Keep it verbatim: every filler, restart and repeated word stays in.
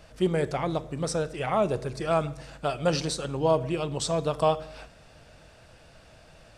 فيما يتعلق بمسألة إعادة التئام مجلس النواب للمصادقة